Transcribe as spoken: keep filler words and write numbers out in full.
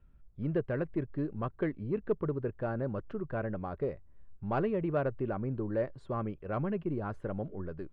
இந்த தளத்திற்கு மக்கள் ஈர்க்கப்படுவதற்கான மற்றொரு காரணமாக மலை அடிவாரத்தில் அமைந்துள்ள சுவாமி ரமணகிரி ஆசிரமம் உள்ளது.